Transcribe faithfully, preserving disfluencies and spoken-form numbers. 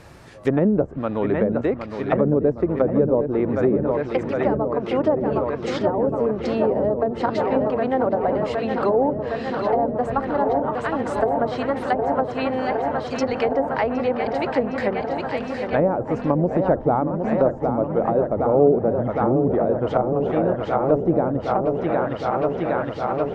Wir nennen das immer nur lebendig, aber nur deswegen, weil wir dort Leben sehen. Es gibt ja aber Computer, die schlau sind, die äh, beim Schachspielen gewinnen oder bei dem Spiel Go. Ähm, das macht mir dann schon auch Angst, dass Maschinen vielleicht so etwas wie ein intelligentes Eigenleben entwickeln können. Naja, es ist, man muss sich ja klar machen, dass zum Beispiel AlphaGo oder Deep Blue, die alte Schachmaschine, dass die gar nicht schaffen, dass die gar nicht schaffen, dass die gar nicht schaffen.